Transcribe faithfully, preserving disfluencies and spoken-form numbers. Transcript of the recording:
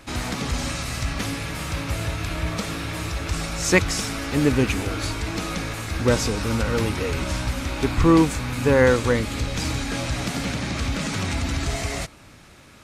Six individuals wrestled in the early days to prove their rankings.